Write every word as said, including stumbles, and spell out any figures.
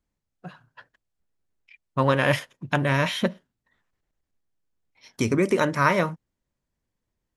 Không anh ạ, anh à, chị có biết tiếng Anh Thái không?